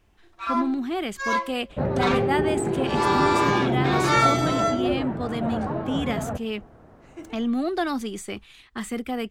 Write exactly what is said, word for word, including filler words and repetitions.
como mujeres, porque la verdad es que estamos saturadas todo el tiempo de mentiras que el mundo nos dice acerca de